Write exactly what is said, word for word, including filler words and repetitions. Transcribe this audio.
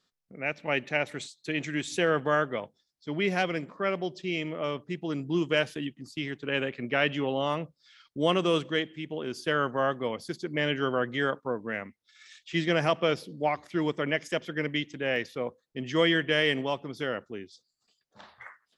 And that's my task for, to introduce Sarah Vargo. So we have an incredible team of people in blue vests that you can see here today that can guide you along. One of those great people is Sarah Vargo, assistant manager of our Gear Up program. She's going to help us walk through what our next steps are going to be today. So enjoy your day and welcome Sarah, please.